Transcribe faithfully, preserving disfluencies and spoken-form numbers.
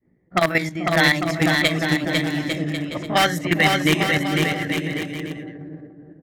covers designs with intention of positive and negative.